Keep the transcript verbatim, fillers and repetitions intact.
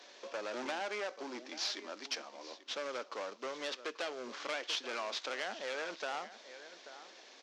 Un'aria pulitissima, diciamolo. Sono d'accordo, mi aspettavo un fresh dell'Ostraga e in realtà